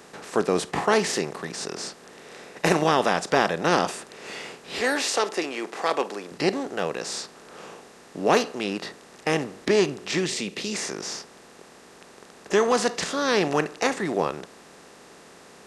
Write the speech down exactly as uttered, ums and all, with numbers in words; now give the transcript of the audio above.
for those price increases. And while that's bad enough, here's something you probably didn't notice. White meat and big juicy pieces. There was a time when everyone,